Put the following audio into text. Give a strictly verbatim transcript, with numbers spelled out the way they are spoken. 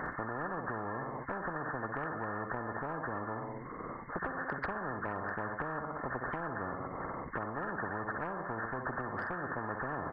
An outer door opening from the gateway upon the quadrangle, supposed to turning box like that of a convent, by means of which all of us were to be received from without.